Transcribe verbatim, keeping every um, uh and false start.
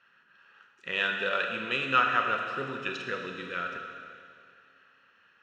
And uh, you may not have enough privileges to be able to do that.